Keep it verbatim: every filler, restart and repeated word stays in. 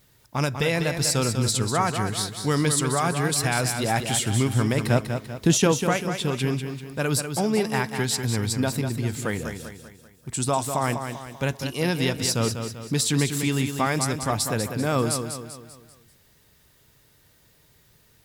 On a banned episode of Mister Rogers, where Mister Rogers has the actress remove her makeup to show frightened children that it was only an actress and there was nothing to be afraid of, which was all fine, but at the end of the episode, Mister McFeely finds the prosthetic nose